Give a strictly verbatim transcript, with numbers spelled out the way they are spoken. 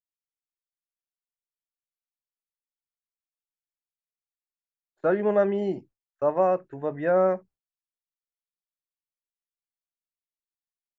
Salut mon ami, ça va, tout va bien?